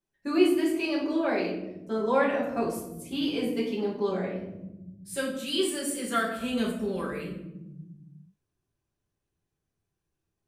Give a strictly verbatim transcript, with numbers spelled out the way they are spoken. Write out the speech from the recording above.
Who is this King of glory? The Lord of hosts. He is the King of glory. So Jesus is our King of glory.